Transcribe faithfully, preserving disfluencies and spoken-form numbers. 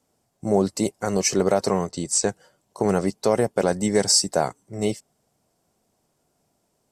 Molti hanno celebrato la notizia come una vittoria per la diversità nei